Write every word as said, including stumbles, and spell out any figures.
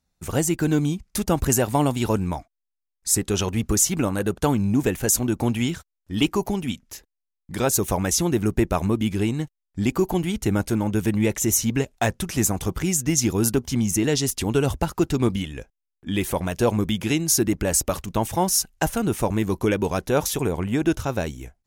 Vraies économies tout en préservant l'environnement. C'est aujourd'hui possible en adoptant une nouvelle façon de conduire, l'éco-conduite. Grâce aux formations développées par MobiGreen, l'éco-conduite est maintenant devenue accessible à toutes les entreprises désireuses d'optimiser la gestion de leur parc automobile. Les formateurs MobiGreen se déplacent partout en France afin de former vos collaborateurs sur leur lieu de travail.